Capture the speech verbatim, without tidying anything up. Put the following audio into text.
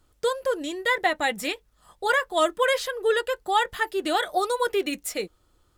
অত্যন্ত নিন্দার ব্যাপার যে ওরা কর্পোরেশনগুলোকে কর ফাঁকি দেওয়ার অনুমতি দিচ্ছে।